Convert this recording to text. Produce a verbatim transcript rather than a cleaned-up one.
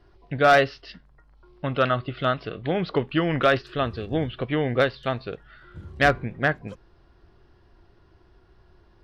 Geist und dann auch die Pflanze. Wurm, Skorpion, Geist, Pflanze. Wurm, Skorpion, Geist, Pflanze. Merken, merken.